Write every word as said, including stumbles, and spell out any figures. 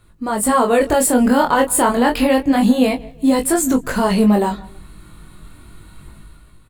माझा आवडता संघ आज चांगला खेळत नाहीये याचंच दुःख आहे मला.